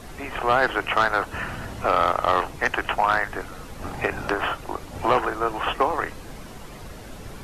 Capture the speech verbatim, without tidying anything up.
These lives are trying to uh, are intertwined in, in this lovely little story.